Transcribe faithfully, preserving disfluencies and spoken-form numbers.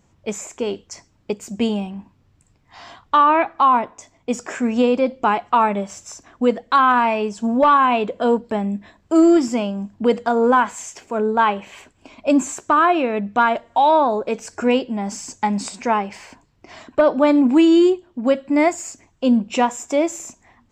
escaped its being. Our art is created by artists with eyes wide open, oozing with a lust for life, inspired by all its greatness and strife. But when we witness injustice,